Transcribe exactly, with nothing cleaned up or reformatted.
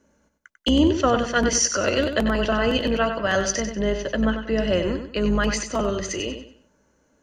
Un ffordd annisgwyl y mae rai yn rhagweld defnydd y mapio hyn yw maes polisi.